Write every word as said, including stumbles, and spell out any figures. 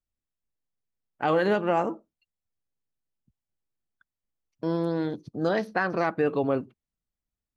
¿Alguna vez lo ha probado? Mm, no es tan rápido como el